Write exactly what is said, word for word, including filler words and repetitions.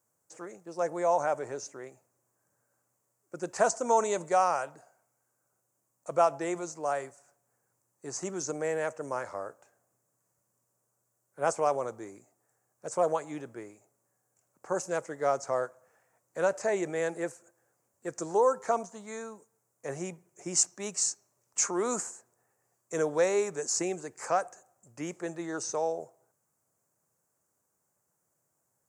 history, just like we all have a history. But the testimony of God about David's life is he was a man after my heart. And that's what I want to be. That's what I want you to be. A person after God's heart. And I tell you, man, if if the Lord comes to you and he, he speaks truth in a way that seems to cut deep into your soul,